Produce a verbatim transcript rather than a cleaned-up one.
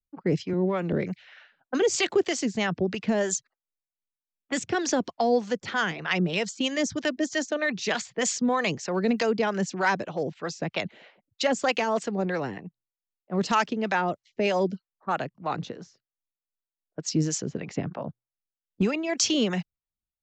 if you were wondering. I'm going to stick with this example because this comes up all the time. I may have seen this with a business owner just this morning. So we're going to go down this rabbit hole for a second, just like Alice in Wonderland. And we're talking about failed product launches. Let's use this as an example. You and your team